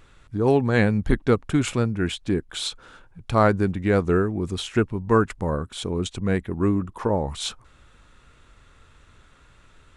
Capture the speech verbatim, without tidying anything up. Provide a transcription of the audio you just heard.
The old man picked up two slender sticks and tied them together with a strip of birch bark so as to make a rude cross.